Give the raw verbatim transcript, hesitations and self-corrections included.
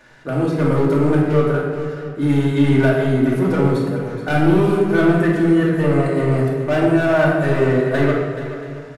La música me gusta una que otra y, y, la, y disfruto la música. A mí realmente aquí en, en España eh, hay